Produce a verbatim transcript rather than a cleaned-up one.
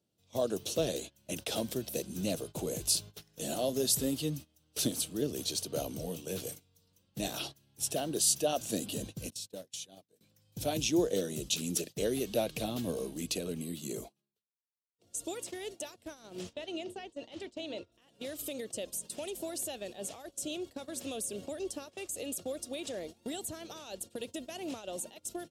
harder play, and comfort that never quits. And all this thinking, it's really just about more living. Now, it's time to stop thinking and start shopping. Find your Ariat jeans at Ariat dot com or a retailer near you. Sports Grid dot com. Betting insights and entertainment at your fingertips twenty-four seven as our team covers the most important topics in sports wagering. Real-time odds, predictive betting models, expert